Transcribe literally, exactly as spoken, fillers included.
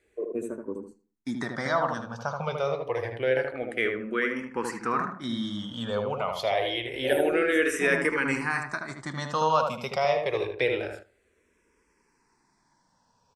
esa cosa. Y te pega porque tú me estás comentando que, por ejemplo, eras como que un buen expositor y, y de una, o sea, ir, ir a una universidad que maneja esta- este método a ti te cae, pero de perlas.